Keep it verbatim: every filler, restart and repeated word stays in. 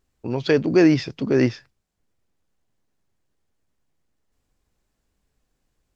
No sé, ¿tú qué dices? ¿Tú qué dices?